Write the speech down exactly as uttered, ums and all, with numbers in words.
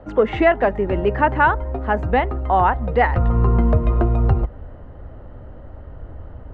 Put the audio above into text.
को शेयर करते हुए लिखा था हस्बैंड और डैड।